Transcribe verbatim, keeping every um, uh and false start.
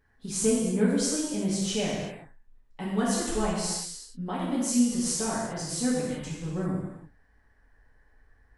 He sank nervously in his chair, and once or twice might have been seen to start as a servant entered the room.